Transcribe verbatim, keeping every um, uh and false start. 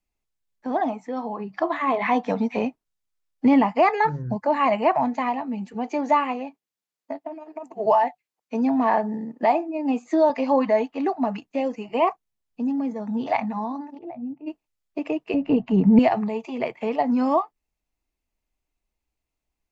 Tớ là ngày xưa hồi cấp hai là hay kiểu như thế. Nên là ghét lắm, Ừ. hồi cấp hai là ghét bọn con trai lắm, mình chúng nó trêu dai ấy. Nó nó nó nó đùa ấy. Thế nhưng mà đấy, như ngày xưa cái hồi đấy, cái lúc mà bị trêu thì ghét. Thế nhưng bây giờ nghĩ lại nó, nghĩ lại những cái cái cái cái, cái kỷ niệm đấy thì lại thấy là nhớ.